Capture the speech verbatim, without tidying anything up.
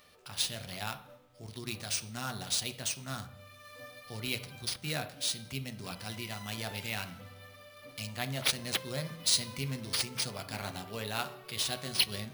haserrea, urduritasuna, lasaitasuna, horiek guztiak sentimenduak aldira maila berean. Engainatzen ez duen sentimendu zintzo bakarra dagoela esaten zuen